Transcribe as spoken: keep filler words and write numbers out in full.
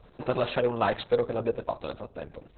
per lasciare un like, spero che l'abbiate fatto nel frattempo.